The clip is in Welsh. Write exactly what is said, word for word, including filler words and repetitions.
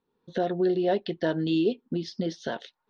ar wyliau gyda ni mis nesaf.